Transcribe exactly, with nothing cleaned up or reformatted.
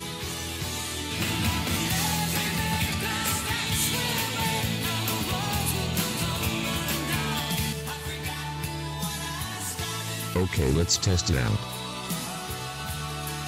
Okay, let's test it out.